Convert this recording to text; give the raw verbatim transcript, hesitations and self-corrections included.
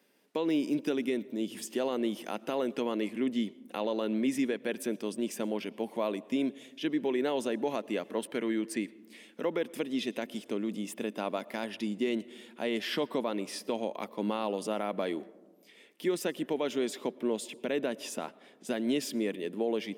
Plný inteligentných, vzdelaných a talentovaných ľudí, ale len mizivé percento z nich sa môže pochváliť tým, že by boli naozaj bohatí a prosperujúci. Robert tvrdí, že takýchto ľudí stretáva každý deň a je šokovaný z toho, ako málo zarábajú. Kiyosaki považuje schopnosť predať sa za nesmierne dôležitú.